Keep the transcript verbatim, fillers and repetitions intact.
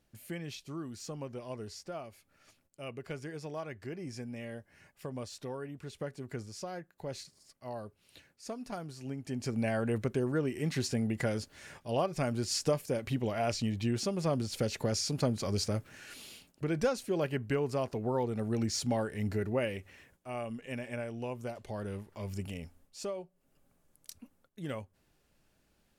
finish through some of the other stuff. Uh, because there is a lot of goodies in there from a story perspective, because the side quests are sometimes linked into the narrative, but they're really interesting because a lot of times it's stuff that people are asking you to do. Sometimes it's fetch quests, sometimes it's other stuff. But it does feel like it builds out the world in a really smart and good way. Um, and, and I love that part of, of the game. So, you know,